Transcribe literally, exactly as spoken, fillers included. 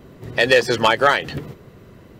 and this is my grind.